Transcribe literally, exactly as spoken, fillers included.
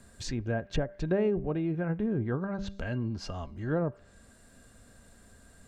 receive that check today. What are you going to do? You're going to spend some. You're going to